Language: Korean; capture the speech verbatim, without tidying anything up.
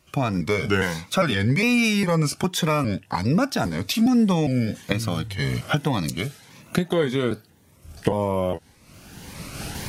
싶어하는데 네. 잘 엔비에이라는 스포츠랑 안 맞지 않나요? 팀 운동에서 이렇게 활동하는 게? 그러니까 이제 어,